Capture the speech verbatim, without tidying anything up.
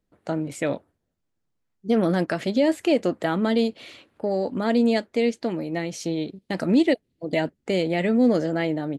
たんですよ。でもなんかフィギュアスケートってあんまりこう周りにやってる人もいないし、なんか見るものであってやるものじゃないなみ